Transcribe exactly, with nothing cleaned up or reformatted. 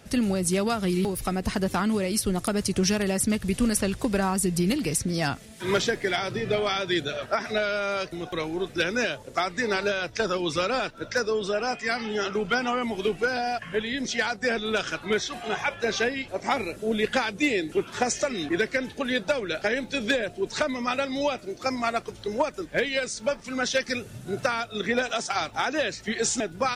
الموازية وغيره وفق ما تحدث عنه رئيس نقابة تجار الأسماك بتونس الكبرى عز الدين القاسمي. المشاكل عديدة وعديدة، احنا ورود لهنا تعدينا على ثلاثة وزارات، ثلاثة وزارات يعني لبانة ويمغضوا فيها اللي يمشي يعديها للآخر، ما شفنا حتى شيء اتحرك. واللي قاعدين خاصة إذا كانت تقول لي الدولة قيمة الذات وتخمم على المواطن وتخمم على قدرة المواطن هي السبب في المشاكل نتاع الغلاء الأسعار. علاش؟ في إسناد بعض